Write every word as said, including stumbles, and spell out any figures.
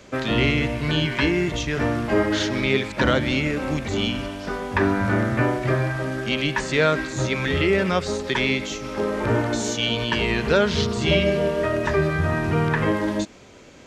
Летний вечер, шмель в траве гудит, и летят земле навстречу синие дожди.